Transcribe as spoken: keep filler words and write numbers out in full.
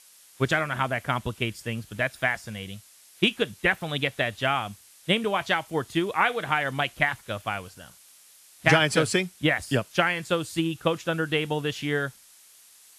which I don't know how that complicates things, but that's fascinating. He could definitely get that job. Name to watch out for, too. I would hire Mike Kafka if I was them. Kafka, Giants O C? Yes. Yep. Giants O C, coached under Dable this year.